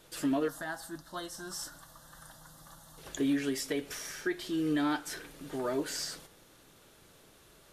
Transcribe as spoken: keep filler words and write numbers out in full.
From other fast food places, they usually stay pretty not gross.